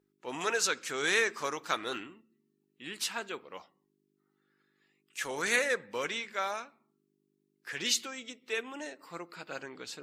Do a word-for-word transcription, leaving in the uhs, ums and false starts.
본문에서 교회의 거룩함은 일차적으로 교회의 머리가 그리스도이기 때문에 거룩하다는 것을